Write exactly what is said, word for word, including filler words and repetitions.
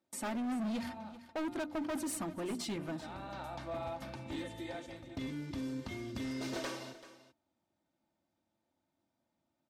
em unir outra composição coletiva.